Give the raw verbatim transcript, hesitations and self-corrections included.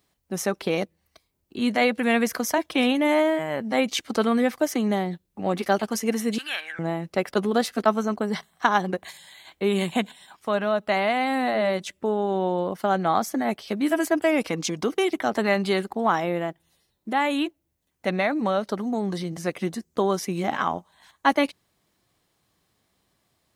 não sei o quê. E daí, a primeira vez que eu saquei, né, daí, tipo, todo mundo já ficou assim, né, onde que ela tá conseguindo esse dinheiro, né, até que todo mundo achou que eu tava fazendo coisa errada. E foram até, tipo, falar, nossa, né, o que a Bia tá fazendo pra ele? Que a gente duvida que ela tá ganhando dinheiro com Wire, né. Daí, até minha irmã, todo mundo, gente, desacreditou, assim, real. Até que